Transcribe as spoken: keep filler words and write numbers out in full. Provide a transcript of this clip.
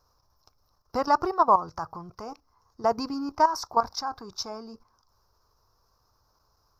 Per la prima volta con te la divinità ha squarciato i cieli